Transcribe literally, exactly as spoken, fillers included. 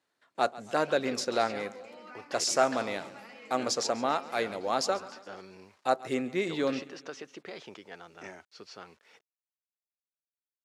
at dadalhin sa langit kasama niya. Ang masasama ay nawasak at hindi iyon